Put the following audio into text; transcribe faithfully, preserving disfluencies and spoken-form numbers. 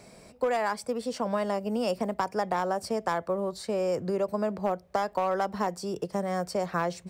করে আর আসতে বেশি সময় লাগেনি। এখানে পাতলা ডাল আছে, তারপর হচ্ছে দুই রকমের ভর্তা, করলা ভাজি, এখানে আছে হাঁস